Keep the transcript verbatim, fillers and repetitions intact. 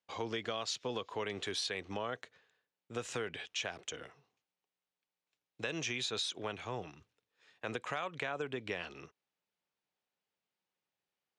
Holy Gospel according to Saint Mark, the third chapter. Then Jesus went home, and the crowd gathered again.